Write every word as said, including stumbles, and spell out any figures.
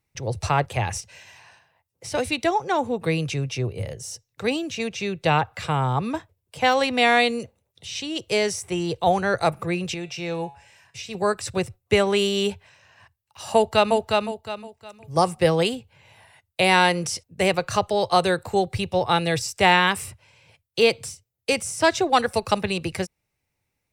podcast. So if you don't know who Green Juju is, green juju dot com, Kelly Marin, she is the owner of Green Juju. She works with Billy Hokum, Hokum, Hokum, Hokum. Love Billy. And they have a couple other cool people on their staff. It, it's such a wonderful company because